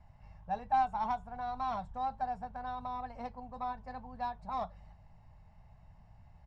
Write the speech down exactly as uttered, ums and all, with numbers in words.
Lalita Sahasranama अष्टोत्तर शतनामावली कुंकुमार्चन पूजाक्षम